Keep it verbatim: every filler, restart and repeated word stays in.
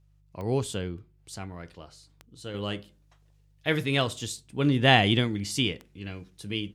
are also samurai class. So like everything else, just when you're there, you don't really see it. You know, to me,